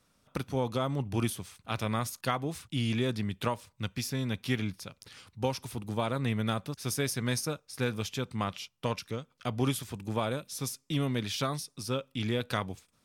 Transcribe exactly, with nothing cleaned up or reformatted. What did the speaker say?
предполагаемо от Борисов, Атанас Кабов и Илия Димитров, написани на кирилица. Божков отговаря на имената с ес ем ес-а следващият матч, точка, а Борисов отговаря с имаме ли шанс за Илия Кабов.